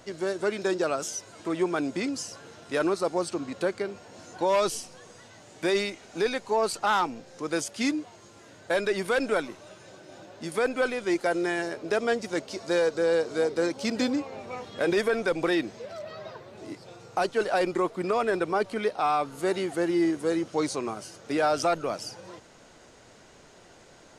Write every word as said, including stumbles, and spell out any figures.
Very dangerous to human beings. They are not supposed to be taken because they really cause harm to the skin, and eventually, eventually they can uh, damage the, the, the, the, the kidney and even the brain. Actually, hydroquinone and mercury are very, very, very poisonous. They are hazardous.